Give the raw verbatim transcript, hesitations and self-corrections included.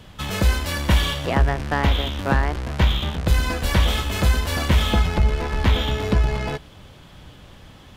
The other side is right.